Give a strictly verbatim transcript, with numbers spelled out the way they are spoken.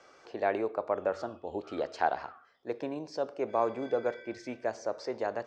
खिलाड़ियों का प्रदर्शन बहुत ही अच्छा रहा। लेकिन इन सब के बावजूद अगर कृषि का सबसे ज़्यादा